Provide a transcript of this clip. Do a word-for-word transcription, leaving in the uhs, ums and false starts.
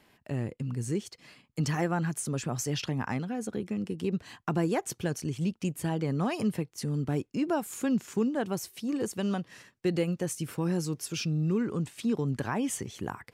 äh, im Gesicht. In Taiwan hat es zum Beispiel auch sehr strenge Einreiseregeln gegeben. Aber jetzt plötzlich liegt die Zahl der Neuinfektionen bei über fünfhundert, was viel ist, wenn man bedenkt, dass die vorher so zwischen null und vierunddreißig lag.